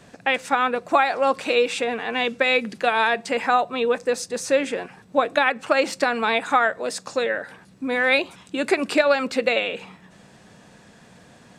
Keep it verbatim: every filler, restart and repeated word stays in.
I found a quiet location and I begged God to help me with this decision. What God placed on my heart was clear. Mary, you can kill him today.